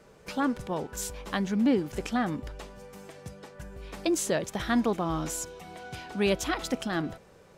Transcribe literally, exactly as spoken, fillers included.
clamp bolts and remove the clamp. Insert the handlebars. Reattach the clamp